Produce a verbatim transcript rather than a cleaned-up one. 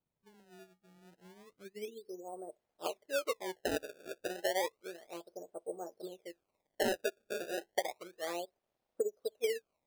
I'm going to use the walnut outfit and put it in the attic in a couple months. I mean, because uh, so that can dry pretty quickly.